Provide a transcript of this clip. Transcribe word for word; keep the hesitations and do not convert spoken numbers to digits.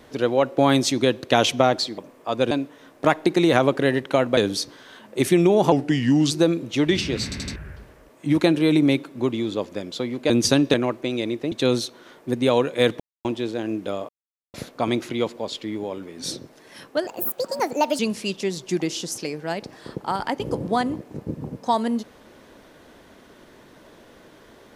reward points, you get cashbacks, you other than practically have a credit card by if you know how to use them judiciously, you can really make good use of them. So you can consent and not paying anything, features with the air launches and uh, coming free of cost to you always. Well, speaking of leveraging features judiciously, right? Uh, I think one common